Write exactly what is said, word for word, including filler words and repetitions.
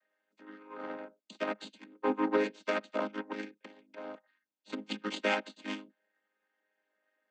Stats to overweight, stats underweight, and uh, some deeper stats too.